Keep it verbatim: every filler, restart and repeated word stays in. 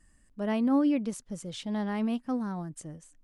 But I know your disposition, and I make allowances.